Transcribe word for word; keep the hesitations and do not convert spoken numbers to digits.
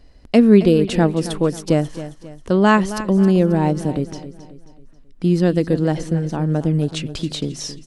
Every day travels towards death, the last only arrives at it. These are the good lessons our Mother Nature teaches.